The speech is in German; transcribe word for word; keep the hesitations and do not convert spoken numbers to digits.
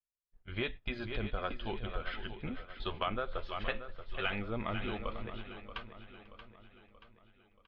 Wird diese Temperatur überschritten, so wandert das Fett langsam an die Oberfläche.